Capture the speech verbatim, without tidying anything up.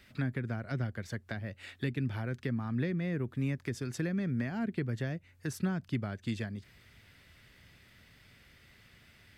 अपना किरदार अदा कर सकता है। लेकिन भारत के मामले में रुकनीयत के सिलसिले में मेयार के बजाय इस्नाद की बात की जानी